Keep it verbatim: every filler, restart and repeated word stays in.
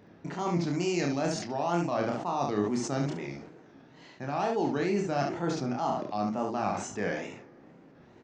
Come to me unless drawn by the Father who sent me, and I will raise that person up on the last day.